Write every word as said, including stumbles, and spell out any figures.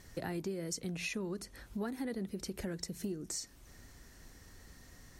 ideas in short, one hundred fifty character fields.